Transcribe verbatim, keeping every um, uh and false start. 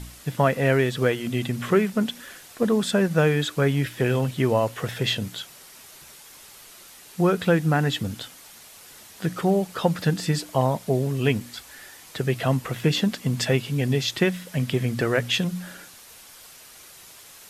Define areas where you need improvement, but also those where you feel you are proficient. Workload management. The core competencies are all linked. To become proficient in taking initiative and giving direction,